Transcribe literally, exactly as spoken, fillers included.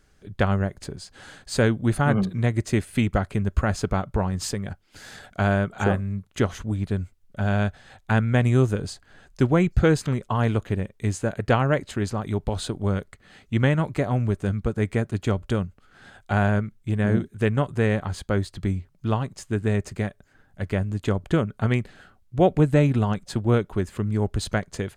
directors. So we've had mm. negative feedback in the press about Bryan Singer um, sure. and Joss Whedon uh, and many others. The way personally I look at it is that a director is like your boss at work. You may not get on with them, but they get the job done. Um, you know, mm. they're not there, I suppose, to be liked. They're there to get, again, the job done. I mean, what were they like to work with from your perspective?